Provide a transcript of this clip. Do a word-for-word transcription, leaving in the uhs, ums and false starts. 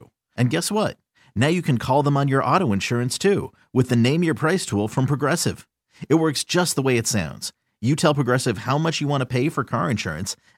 And guess what? Now you can call them on your auto insurance too with the Name Your Price tool from Progressive. It works just the way it sounds. You tell Progressive how much you want to pay for car insurance,